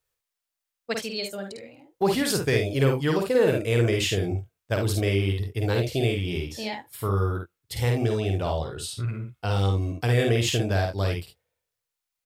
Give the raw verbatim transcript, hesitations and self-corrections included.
Watiti is the one doing it. Well, here's the thing. You know, you're looking at an animation that was made in nineteen eighty-eight yeah. for ten million dollars. Mm-hmm. Um, an animation that, like,